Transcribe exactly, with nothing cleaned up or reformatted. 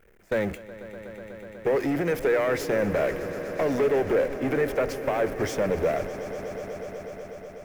think, well, even if they are sandbagged, a little bit, even if that's five percent of that,